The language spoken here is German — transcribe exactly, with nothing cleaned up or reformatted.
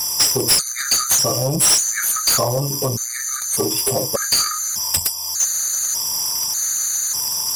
Transparenz, Trauen und Wirklichkeit.